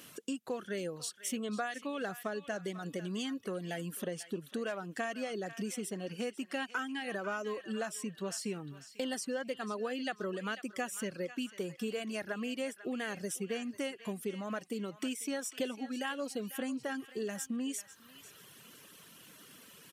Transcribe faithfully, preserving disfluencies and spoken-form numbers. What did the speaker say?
y correos. Sin embargo, la falta de mantenimiento en la infraestructura bancaria y la crisis energética han agravado la situación. En la ciudad de Camagüey, la problemática se repite. Kirenia Ramírez, una residente, confirmó a Martín Noticias que los jubilados enfrentan las mismas